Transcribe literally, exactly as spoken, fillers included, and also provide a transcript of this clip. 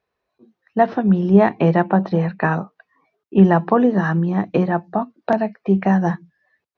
La família era patriarcal i la poligàmia era poc practicada.